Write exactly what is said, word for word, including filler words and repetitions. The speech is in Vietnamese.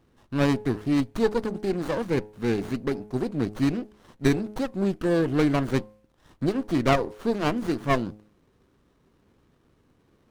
Ngay từ khi chưa có thông tin rõ rệt về dịch bệnh covid mười chín đến trước nguy cơ lây lan dịch, những chỉ đạo phương án dự phòng